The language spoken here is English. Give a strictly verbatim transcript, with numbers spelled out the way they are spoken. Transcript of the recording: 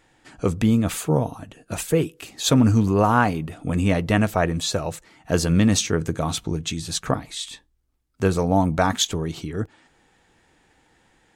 of being a fraud, a fake, someone who lied when he identified himself as a minister of the gospel of Jesus Christ. There's a long backstory here.